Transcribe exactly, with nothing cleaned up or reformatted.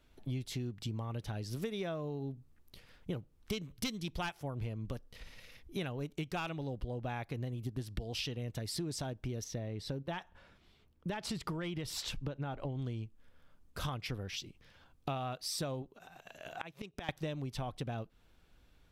YouTube demonetized the video, you know, didn't didn't deplatform him, but you know, it, it got him a little blowback, and then he did this bullshit anti-suicide P S A. So that that's his greatest, but not only, controversy. Uh, so uh, I think back then we talked about